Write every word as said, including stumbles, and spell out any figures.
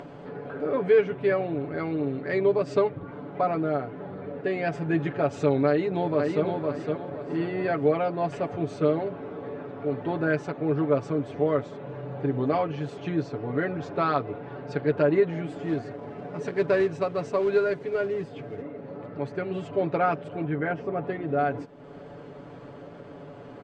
Então eu vejo que é, um, é, um, é inovação. O Paraná tem essa dedicação na inovação, na inovação e agora a nossa função, com toda essa conjugação de esforços, Tribunal de Justiça, Governo do Estado, Secretaria de Justiça, a Secretaria de Estado da Saúde ela é finalística. Nós temos os contratos com diversas maternidades.